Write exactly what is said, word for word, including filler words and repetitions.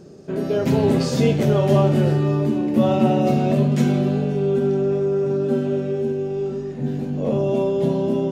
Therefore we seek no other but